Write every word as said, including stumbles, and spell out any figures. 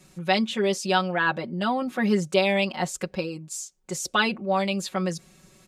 adventurous young rabbit known for his daring escapades, despite warnings from his